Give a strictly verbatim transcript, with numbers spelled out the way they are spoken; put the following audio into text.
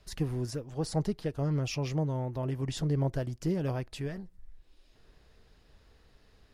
Est-ce que vous, vous ressentez qu'il y a quand même un changement dans, dans l'évolution des mentalités à l'heure actuelle ?